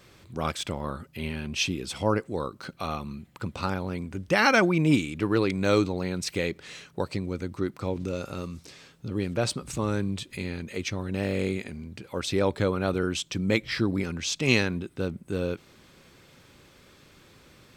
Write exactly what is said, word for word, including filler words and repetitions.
rock star, and she is hard at work um, compiling the data we need to really know the landscape, working with a group called the um, the Reinvestment Fund and H R N A and R C L C O and others to make sure we understand the the